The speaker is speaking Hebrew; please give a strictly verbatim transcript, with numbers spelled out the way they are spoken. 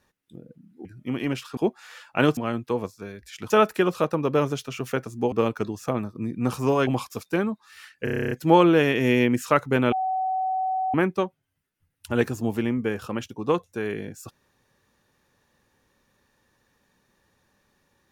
אם, אם יש לכם, אני רוצה רעיון טוב, אז תשלחו. אני רוצה להתקיל אותך, אתה מדבר על זה שאתה שופט, אז בואו נדבר על כדורסל, נחזור רגע מחצבתנו. אתמול משחק בין המנטו, הלייקרס מובילים בחמש נקודות,